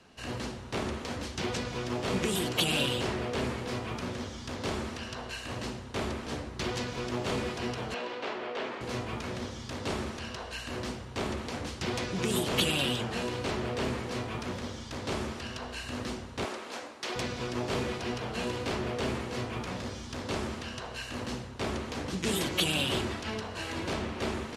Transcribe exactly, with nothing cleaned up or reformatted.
Be gay. Be gay. Be gay.